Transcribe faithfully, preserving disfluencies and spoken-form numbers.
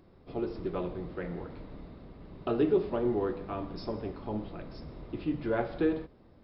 policy developing framework. A legal framework um, is something complex. If you draft it